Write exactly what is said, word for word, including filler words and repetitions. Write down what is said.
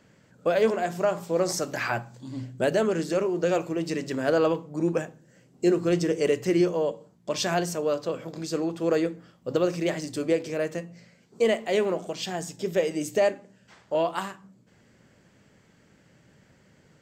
oo ayaguna ay furaan furan saddexaad maadaama Ra'iisul uu dagaal kula jiray jamhada laba group ah inuu kula jiro Eritrea oo qorshaha halis wadato xukunkiisa lagu tuurayo wadamada kiriyaha Itoobiyaanka kaleeta in ayaguna qorshahaasi ka faa'iideystaan oo ah